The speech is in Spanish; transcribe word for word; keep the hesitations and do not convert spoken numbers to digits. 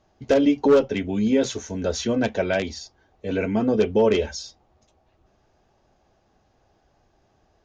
Itálico atribuía su fundación a Calais, el hermano de Bóreas.